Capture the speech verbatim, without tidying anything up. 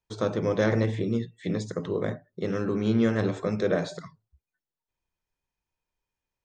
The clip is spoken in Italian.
state moderne fini- finestrature in alluminio nella fronte destra.